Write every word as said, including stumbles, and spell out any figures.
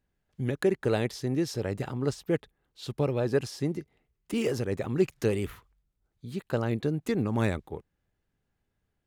مےٚ کٔرۍ کلاینٹ سٕنٛدس ردعملس پیٹھ سپروایزر سٕنٛد تیز ردعملٕکۍ تعریف، یہ کلاینٹن تہ نمایاں کوٚر۔